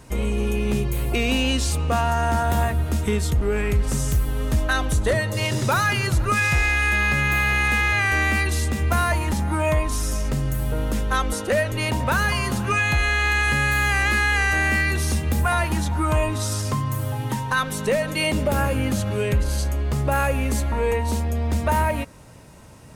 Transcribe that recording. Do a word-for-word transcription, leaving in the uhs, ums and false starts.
He is by His grace. I'm standing by His grace, by His grace. I'm standing by His grace, by His grace. I'm standing by His grace, by His grace, by His